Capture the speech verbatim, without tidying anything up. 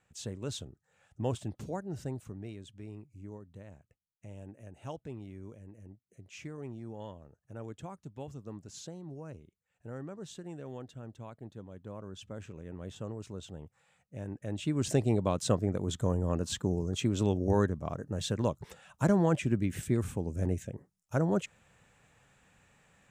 say, listen, the most important thing for me is being your dad and, and helping you and, and, and cheering you on. And I would talk to both of them the same way. And I remember sitting there one time talking to my daughter especially, and my son was listening, and, and she was thinking about something that was going on at school, and she was a little worried about it. And I said, look, I don't want you to be fearful of anything. I don't want you